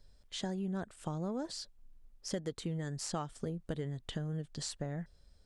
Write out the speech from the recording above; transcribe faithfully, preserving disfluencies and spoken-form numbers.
"Shall you not follow us?" said the two nuns softly, but in a tone of despair.